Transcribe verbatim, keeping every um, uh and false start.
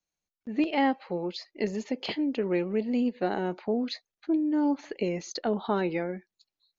The airport is the secondary reliever airport for Northeast Ohio.